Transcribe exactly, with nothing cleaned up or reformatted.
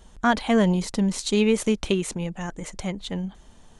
Aunt Helen used to mischievously tease me about this attention.